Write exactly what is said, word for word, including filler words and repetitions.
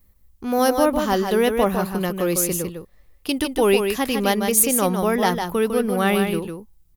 মই বৰ ভালদৰে পঢ়া-শুনা কৰিছিলোঁ কিন্তু পৰীক্ষাত ইমান বেছি নম্বৰ লাভ কৰিব নোৱাৰিলোঁ।